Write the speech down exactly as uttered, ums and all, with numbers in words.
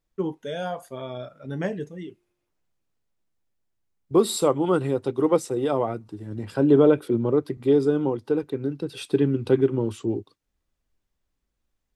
وبتاع، فانا مالي طيب. بص عموما هي تجربة سيئة وعدت، يعني خلي بالك في المرات الجاية زي ما قلت لك ان انت تشتري من تاجر موثوق.